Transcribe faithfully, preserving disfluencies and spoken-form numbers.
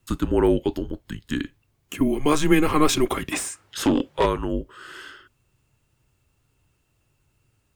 せてもらおうかと思っていて。今日は真面目な話の回です。そう、あの、